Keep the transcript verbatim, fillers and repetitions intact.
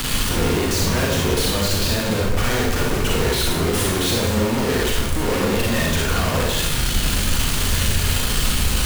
Its graduates must attend a private preparatory school for several years before they can enter college.